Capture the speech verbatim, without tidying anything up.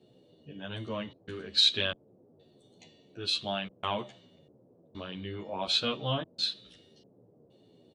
And then I'm going to extend this line out to my new offset lines.